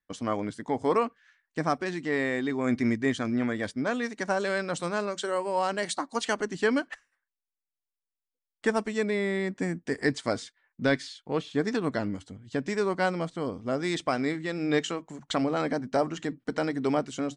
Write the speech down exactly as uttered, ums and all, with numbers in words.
στον αγωνιστικό χώρο και θα παίζει και λίγο intimidation από μια μεριά στην άλλη και θα λέω ένα στον άλλο, ξέρω εγώ, αν έχεις τα κότσια πέτυχέ με και θα πηγαίνει τε, τε, έτσι φάση. Εντάξει, όχι, γιατί δεν το κάνουμε αυτό. Γιατί δεν το κάνουμε αυτό. Δηλαδή οι Ισπανοί βγαίνουν έξω, ξαμολάνε κάτι ταύρους και πετάνε και ντομάτες ένας